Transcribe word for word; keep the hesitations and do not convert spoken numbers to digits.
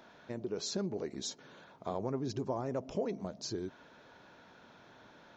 and at assemblies. Uh, one of his divine appointments is